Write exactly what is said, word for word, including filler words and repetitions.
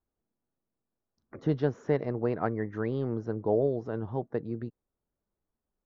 to just sit and wait on your dreams and goals and hope that you be